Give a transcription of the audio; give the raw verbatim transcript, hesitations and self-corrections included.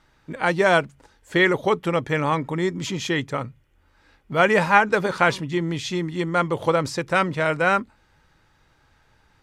اگر فعل خودتون رو پنهان کنید میشین شیطان. ولی هر دفعه خشمگین میشی میگی من به خودم ستم کردم،